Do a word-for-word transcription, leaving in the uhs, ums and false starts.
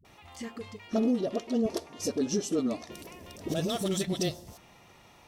C'est à côté. Ah oui, il n'y a pas de prénom. Il s'appelle juste Leblanc. Maintenant, il faut nous écouter.